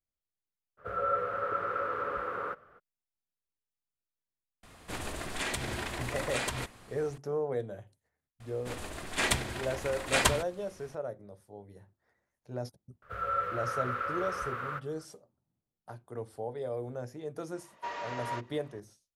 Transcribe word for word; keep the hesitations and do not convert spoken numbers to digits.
Eso estuvo buena. Yo, las, a- las arañas es aracnofobia. Las, las alturas, según yo, es acrofobia o una así. Entonces, a las serpientes.